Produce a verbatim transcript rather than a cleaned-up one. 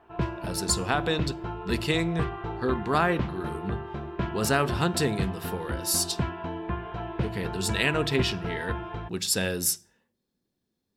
As it so happened, the king, her bridegroom, was out hunting in the forest. Okay, there's an annotation here which says,